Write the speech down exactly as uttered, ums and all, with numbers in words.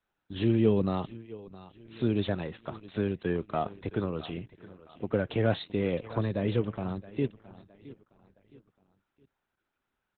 重要なツールじゃないですか。ツールというかテクノロジー。僕ら怪我して骨大丈夫かなっていう